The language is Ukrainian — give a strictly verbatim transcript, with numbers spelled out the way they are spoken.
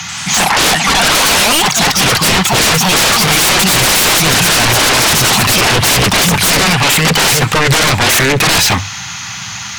Вашим интересам, по вашим интересам.